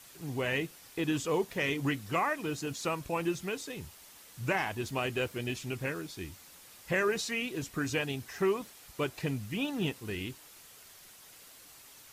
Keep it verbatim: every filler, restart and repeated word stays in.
way, it is okay regardless if some point is missing. That is my definition of heresy. Heresy is presenting truth, but conveniently